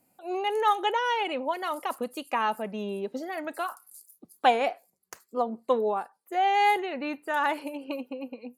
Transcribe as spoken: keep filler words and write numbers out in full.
งั้นน้องก็ได้ดิเพราะน้องกลับพฤศจิกาพอดีเพราะฉะนั้นมันก็เป๊ะลงตัวเจ๊หนูดีใจ